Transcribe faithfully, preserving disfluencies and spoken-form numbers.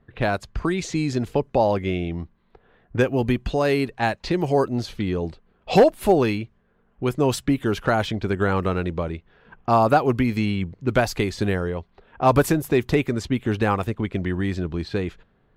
Cats preseason football game that will be played at Tim Hortons Field, hopefully with no speakers crashing to the ground on anybody. Uh, that would be the, the best case scenario. Uh, but since they've taken the speakers down, I think we can be reasonably safe.